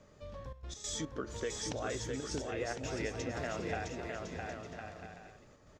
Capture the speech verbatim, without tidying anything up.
super thick slice, and this is actually a two pound pack.